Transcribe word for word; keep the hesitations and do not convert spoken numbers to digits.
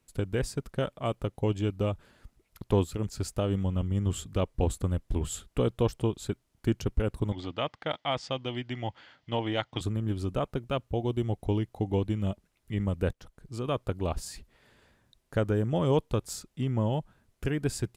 te desetka, a također da to zrnce stavimo na minus da postane plus. To je to što se tiče prethodnog zadatka, a sada vidimo novi jako zanimljiv zadatak da pogodimo koliko godina ima dečak. Zadatak glasi: kada je moj otac imao trideset